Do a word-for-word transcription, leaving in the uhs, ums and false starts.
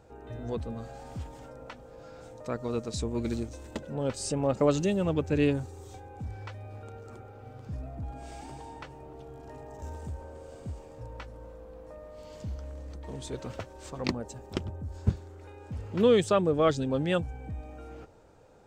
Вот она. Так вот это все выглядит. Ну, это система охлаждения на батарею. В таком все это формате. Ну и самый важный момент.